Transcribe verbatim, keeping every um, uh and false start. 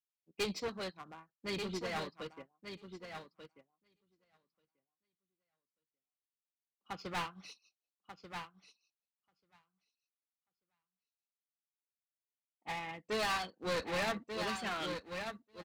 给你吃回肠吧，那你不许再咬我拖鞋了，那你不许再咬我拖鞋了，那你不许再咬我拖鞋了，那你不许再咬我拖鞋了，好吃吧？好吃吧？好吃吧？好吃吧？哎，对啊，我我要我在想，我我要我